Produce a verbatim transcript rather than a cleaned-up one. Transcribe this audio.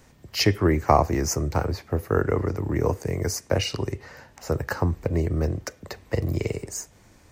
Chicory coffee is sometimes preferred over the real thing, especially as an accompaniment to beignets.